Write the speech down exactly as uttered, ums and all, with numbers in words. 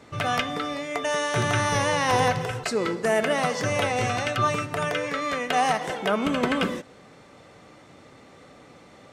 கண்ட சுந்தர சேவை கண்ட நம்